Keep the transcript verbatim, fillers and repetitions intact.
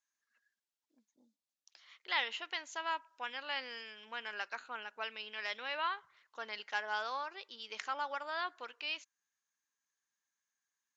Claro, yo pensaba ponerla en, bueno, en la caja en la cual me vino la nueva, con el cargador y dejarla guardada porque es-